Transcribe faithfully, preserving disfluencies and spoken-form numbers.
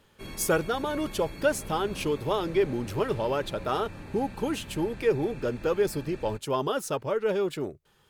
સરનામાનું ચોક્કસ સ્થાન શોધવા અંગે મૂંઝવણ હોવા છતાં, હું ખુશ છું કે હું ગંતવ્ય સુધી પહોંચવામાં સફળ રહ્યો છું.